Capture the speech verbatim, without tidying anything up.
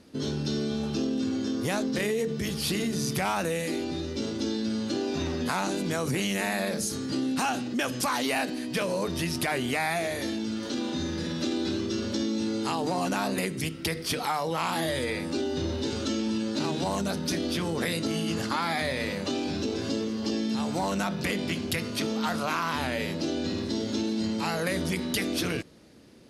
Jak baby she's got it. I'm your Venus, I'm your fire, George's guy, yeah. I wanna levitate you away. I wanna set you ready and high. I wanna baby get you alive. I levitate you.